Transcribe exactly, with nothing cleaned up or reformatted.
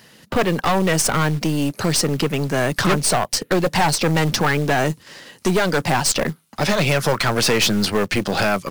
put an onus on the person giving the consult yep. or the pastor mentoring the the younger pastor. I've had a handful of conversations where people have